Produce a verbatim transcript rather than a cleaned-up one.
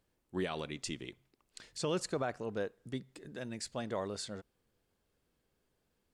reality T V. So let's go back a little bit and explain to our listeners.